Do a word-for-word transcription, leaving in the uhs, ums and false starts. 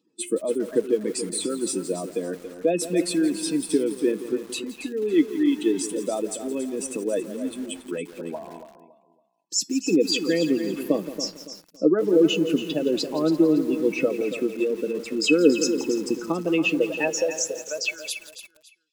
for other crypto mixing services out there, BetsMixer seems to have been particularly egregious about its willingness to let users break the law. Speaking of scrambling your funds, a revelation from Tether's ongoing legal troubles revealed that its reserves includes a combination of assets that investors